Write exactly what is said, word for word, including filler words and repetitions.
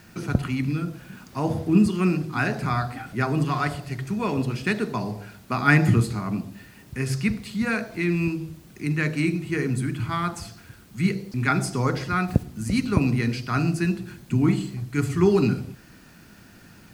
Vertriebene auch unseren Alltag, ja unsere Architektur, unseren Städtebau beeinflusst haben. Es gibt hier in, in der Gegend hier im Südharz, wie in ganz Deutschland, Siedlungen, die entstanden sind durch Geflohene.